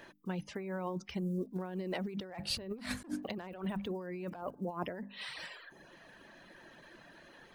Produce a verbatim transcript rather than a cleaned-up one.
my three-year-old can run in every direction and I don't have to worry about water.